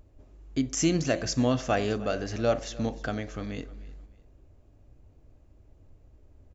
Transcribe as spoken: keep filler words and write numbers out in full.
It seems like a small fire but there's a lot of smoke coming from it.